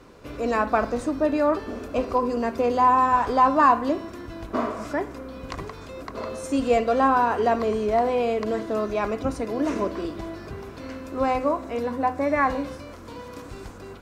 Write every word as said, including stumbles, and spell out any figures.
En la parte superior escogí una tela lavable, ¿okay? Siguiendo la, la medida de nuestro diámetro según las botellas. Luego en los laterales